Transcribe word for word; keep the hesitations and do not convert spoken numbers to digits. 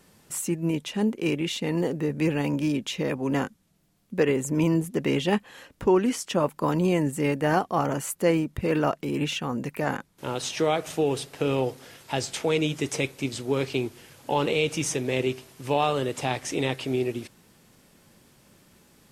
سیدنی چند ایریشن به بیرنگی چه بونه. برز مینز دبیجه پولیس چافگانی زیده آراسته پیلا ایریشان دکه. Uh, Strike Force Pearl has twenty detectives working on anti-Semitic violent attacks in our community.